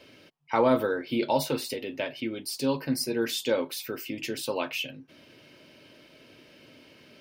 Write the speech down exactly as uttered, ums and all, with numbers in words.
However, he also stated that he would still consider Stokes for future selection.